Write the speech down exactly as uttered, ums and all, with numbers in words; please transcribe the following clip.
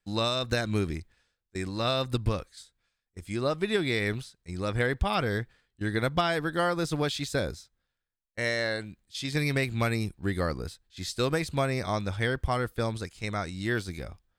love that movie. They love the books. If you love video games and you love Harry Potter, you're going to buy it regardless of what she says. And she's going to make money regardless. She still makes money on the Harry Potter films that came out years ago.